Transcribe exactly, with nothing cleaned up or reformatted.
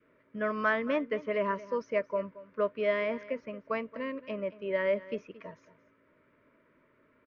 Normalmente se les asocia con propiedades que se encuentran en entidades físicas.